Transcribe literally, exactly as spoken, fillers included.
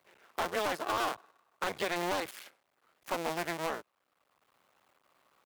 I realized, ah, I'm getting life from the living Word.